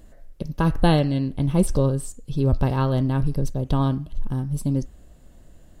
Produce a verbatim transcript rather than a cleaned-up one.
back then in, in high school, is he went by Alan. Now he goes by Don. Um, his name is